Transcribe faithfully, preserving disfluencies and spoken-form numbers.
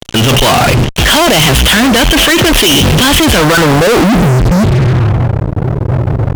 Apply. Coda has turned up the frequency. Buses are running low.